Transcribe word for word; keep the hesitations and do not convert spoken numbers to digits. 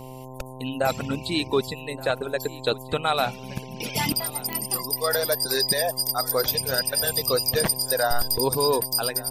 ఇందాక నుంచి ఈ క్వశ్చన్ నేను చదవలేక చదువుతున్నాలా. నువ్వు కూడా ఇలా చదివితే ఆ క్వశ్చన్ వెంటనే నీకు వచ్చేసిందిరా. ఓహో అలాగే.